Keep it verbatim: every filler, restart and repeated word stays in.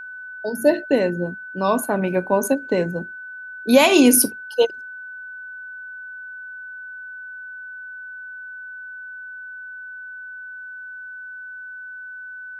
Com certeza. Nossa, amiga, com certeza. E é isso.